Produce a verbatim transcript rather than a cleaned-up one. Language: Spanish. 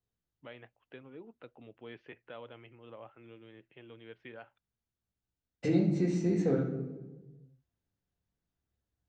vainas que a usted no le gusta, como puede ser estar ahora mismo trabajando en la uni- en la universidad. Sí, sí, sí, sobre,